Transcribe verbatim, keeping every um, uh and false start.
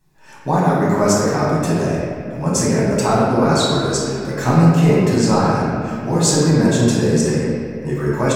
Why not request a copy today? And once again, the title of the last word is The Coming King to Zion, or simply mention today's date. You can request